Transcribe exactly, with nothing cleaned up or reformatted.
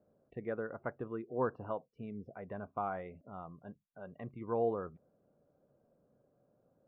together effectively, or to help teams identify um, an, an empty role or